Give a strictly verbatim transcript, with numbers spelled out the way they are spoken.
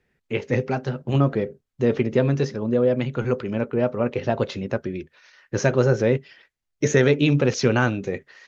Este es el plato, uno que definitivamente si algún día voy a México es lo primero que voy a probar, que es la cochinita pibil. Esa cosa se ve, se ve impresionante.